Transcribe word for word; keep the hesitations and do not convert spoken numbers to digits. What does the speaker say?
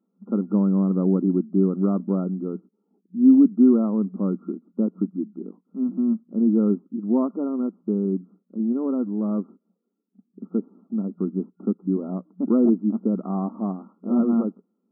kind of going on about what he would do, and Rob Brydon goes, "You would do Alan Partridge. That's what you'd do." Mm-hmm. And he goes, "You'd walk out on that stage, and you know what I'd love? If a sniper just took you out right as you said, aha." And uh-huh. I was like,